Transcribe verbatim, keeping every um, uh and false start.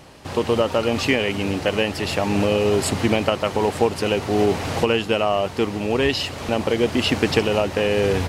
Totodată avem și în Reghin intervenție și am suplimentat acolo forțele cu colegi de la Târgu Mureș. Ne-am pregătit și pe celelalte